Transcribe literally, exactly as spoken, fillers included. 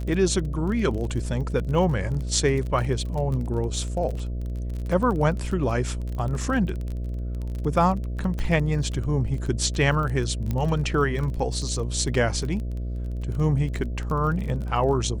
It is agreeable to think that no man, save by his own gross fault, ever went through life unfriended, without companions to whom he could stammer his momentary impulses of sagacity, to whom he could turn in hours of